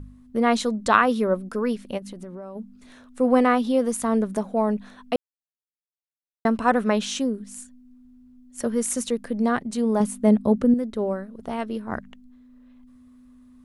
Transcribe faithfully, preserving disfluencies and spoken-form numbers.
"Then I shall die here of grief," answered the roe, "for when I hear the sound of the horn, I jump out of my shoes." So his sister could not do less than open the door with a heavy heart